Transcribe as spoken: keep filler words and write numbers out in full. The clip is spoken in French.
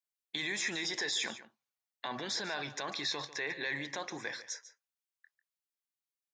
Il eut une hésitation. Un bon samaritain qui sortait la lui tint ouverte.